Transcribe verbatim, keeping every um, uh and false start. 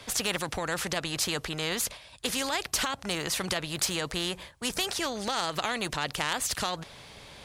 investigative reporter for W T O P News. If you like top news from W T O P, we think you'll love our new podcast called